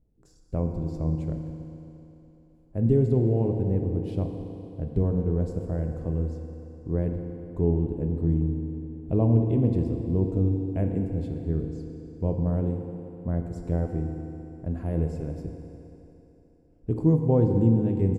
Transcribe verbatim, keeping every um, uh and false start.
down to the soundtrack. And there's the wall of the neighborhood shop, adorned with the Rastafarian colors, red, gold, and green, along with images of local and international heroes, Bob Marley, Marcus Garvey, and Haile Selassie. The crew of boys leaning against